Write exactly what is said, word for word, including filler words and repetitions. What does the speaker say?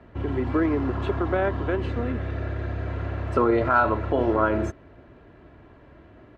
Gonna be bringing the chipper back eventually. So we have a pull line.